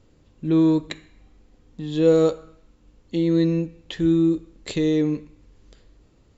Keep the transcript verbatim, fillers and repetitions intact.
Look, the event came.